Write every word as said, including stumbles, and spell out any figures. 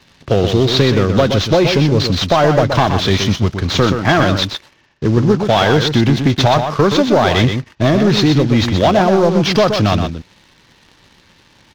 Proposals say their legislation was inspired by conversations with concerned parents. It would require students be taught cursive writing and receive at least one hour of instruction on them.